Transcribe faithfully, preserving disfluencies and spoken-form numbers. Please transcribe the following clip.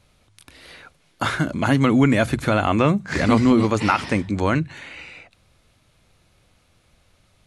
Manchmal urnervig für alle anderen, die einfach nur über was nachdenken wollen.